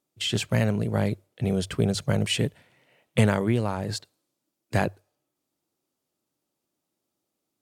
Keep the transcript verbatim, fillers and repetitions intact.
just randomly, right? And he was tweeting some random shit. And I realized that